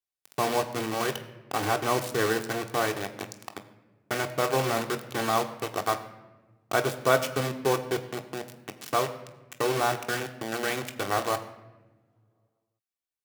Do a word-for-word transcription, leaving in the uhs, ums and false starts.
Somewhat annoyed, I had no serious anxiety. When several members came out of the hut, I dispatched them short distances south, show lanterns, and arranged to have a